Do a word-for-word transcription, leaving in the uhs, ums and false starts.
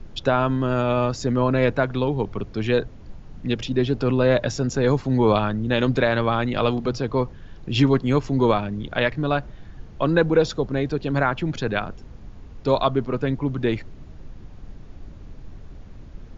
tam uh, Simeone je tak dlouho, protože mně přijde, že tohle je esence jeho fungování, nejenom trénování, ale vůbec jako životního fungování. A jakmile on nebude schopný to těm hráčům předat, to, aby pro ten klub dej